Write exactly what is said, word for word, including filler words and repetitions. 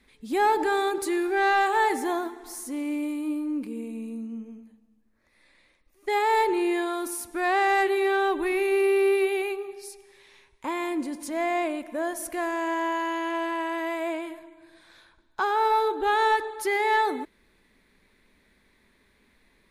You're going to rise up singing, then you'll spread your wings and you'll take the sky. Oh, but till